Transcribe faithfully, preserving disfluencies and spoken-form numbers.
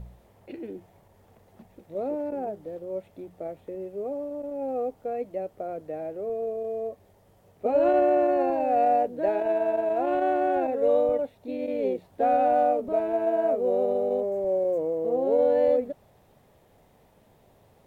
Во, дорожки по широкой, да по дорожке, по дорожке столбовой.